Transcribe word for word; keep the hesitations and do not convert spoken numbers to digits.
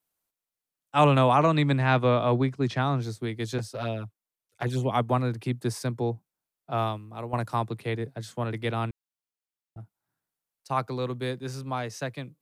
I don't know, I don't even have a a weekly challenge this week, it's just, uh, I just I wanted to keep this simple, um, I don't wanna complicate it, I just wanted to get on, uh, talk a little bit. This is my second